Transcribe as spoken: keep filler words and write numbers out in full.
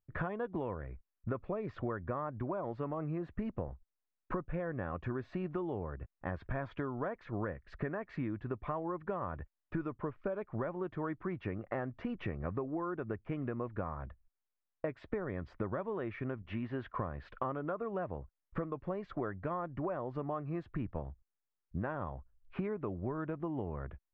Shekinah glory, the place where God dwells among His people. Prepare now to receive the Lord as Pastor Rex Ricks connects you to the power of God through the prophetic revelatory preaching and teaching of the Word of the Kingdom of God. Experience the revelation of Jesus Christ on another level from the place where God dwells among His people. Now, hear the word of the Lord.